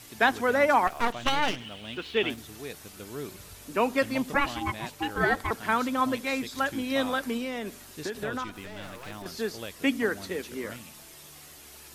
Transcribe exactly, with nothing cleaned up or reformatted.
That's where they are, outside the, the city. The width of the roof. Don't get and the impression that they're pounding on the gates, let me in, let me in. This they're tells not, you the amount of gallons this is figurative here.